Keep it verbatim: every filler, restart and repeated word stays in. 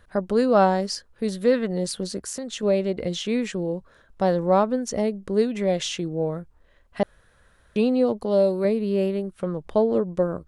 Her blue eyes, whose vividness was accentuated as usual by the robin's egg blue dress she wore, had a genial glow radiating from the polar berg.